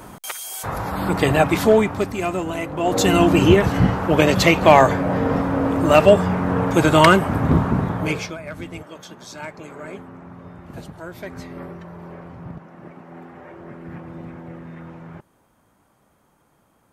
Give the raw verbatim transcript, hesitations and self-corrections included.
Okay, now before we put the other lag bolts in over here, we're going to take our level, put it on, make sure everything looks exactly right. That's perfect.